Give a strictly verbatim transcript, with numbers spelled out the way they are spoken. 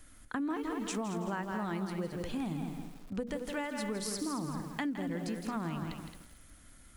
I might have drawn black lines with a pen, but the threads were smaller and better defined.